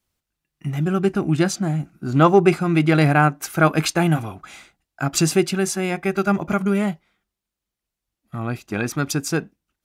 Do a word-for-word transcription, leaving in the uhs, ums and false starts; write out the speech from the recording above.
Nebylo by to úžasné? Znovu bychom viděli hrát frau Ecksteinovou a přesvědčili se, jaké to tam opravdu je. Ale chtěli jsme přece...